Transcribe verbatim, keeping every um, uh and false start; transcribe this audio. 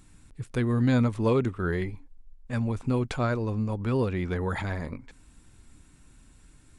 If they were men of low degree, and with no title of nobility, they were hanged.